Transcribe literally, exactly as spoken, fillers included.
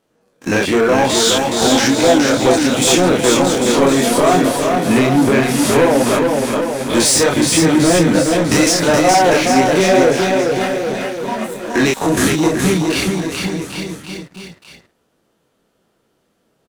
La violence conjugale, la prostitution, la violence contre les femmes, les nouvelles formes de servitude humaine, d'esclavage, les guerres, les conflits ethniques.